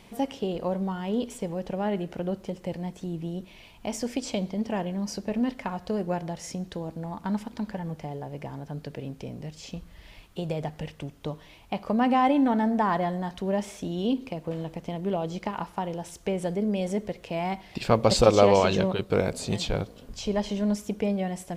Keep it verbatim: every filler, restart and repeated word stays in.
Che ormai, se vuoi trovare dei prodotti alternativi, è sufficiente entrare in un supermercato e guardarsi intorno. Hanno fatto anche la Nutella vegana, tanto per intenderci, ed è dappertutto. Ecco, magari non andare al Natura Sì, che è quella catena biologica, a fare la spesa del mese perché ti fa passare la voglia a quei prezzi, certo. Ci lasci giù uno stipendio, onestamente.